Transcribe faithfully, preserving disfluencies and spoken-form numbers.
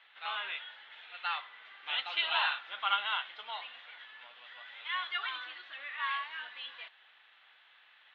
到哪里？那到。没切了，你要把它看，你怎么？要，就为你提出生日爱，第一点。